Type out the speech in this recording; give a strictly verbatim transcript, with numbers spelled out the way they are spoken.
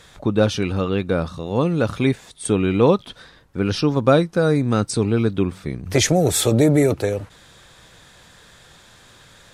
פקודה של הרגע האחרון, להחליף צוללות ולשוב הביתה עם הצוללת דולפין. תשמעו, סודי ביותר.